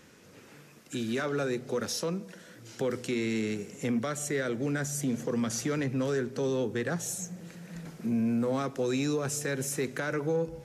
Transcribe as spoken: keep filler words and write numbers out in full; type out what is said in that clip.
Y habla de corazón porque en base a algunas informaciones no del todo veraz, no ha podido hacerse cargo